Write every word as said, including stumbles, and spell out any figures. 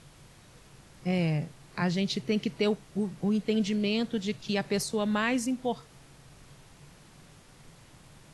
É, a gente tem que ter o, o, o entendimento de que a pessoa mais importante